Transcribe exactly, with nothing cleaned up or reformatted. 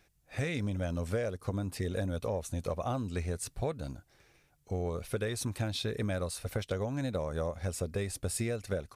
Hej min vän och välkommen till ännu ett avsnitt av Andlighetspodden. Och för dig som kanske är med oss för första gången idag, jag hälsar dig speciellt välkommen.